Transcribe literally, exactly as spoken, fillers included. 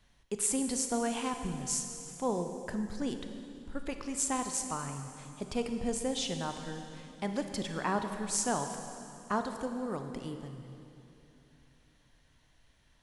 It seemed as though a happiness, full, complete, perfectly satisfying, had taken possession of her and lifted her out of herself, out of the world even.